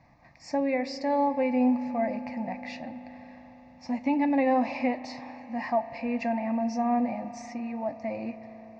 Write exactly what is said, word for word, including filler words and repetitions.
So we are still waiting for a connection. So I think I'm gonna go hit the help page on Amazon and see what they